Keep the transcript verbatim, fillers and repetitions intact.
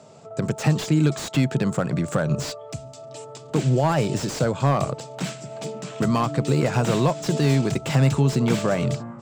then potentially look stupid in front of your friends. But why is it so hard? Remarkably, it has a lot to do with the chemicals in your brain.